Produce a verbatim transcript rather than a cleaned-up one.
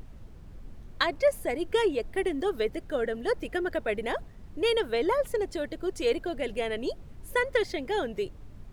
Address సరిగ్గా ఎక్కడుందో వెతుక్కోవడంలో తికమక పడినా, నేను వెళ్ళాల్సిన చోటుకు చేరుకోగలిగానని సంతోషంగా ఉంది.